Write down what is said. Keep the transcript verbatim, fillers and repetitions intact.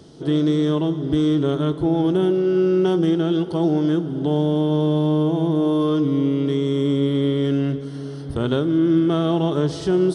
لي ربي لأكونن من القوم الضالين. فلما رأى الشمس